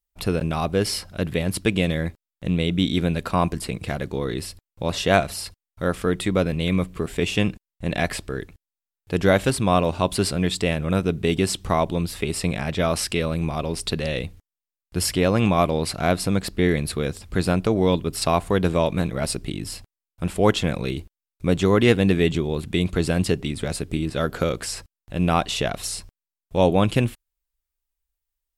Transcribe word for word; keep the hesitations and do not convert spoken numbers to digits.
to the novice, advanced beginner, and maybe even the competent categories, while chefs are referred to by the name of proficient and expert. The Dreyfus model helps us understand one of the biggest problems facing agile scaling models today. The scaling models I have some experience with present the world with software development recipes. Unfortunately, the majority of individuals being presented these recipes are cooks and not chefs. While one can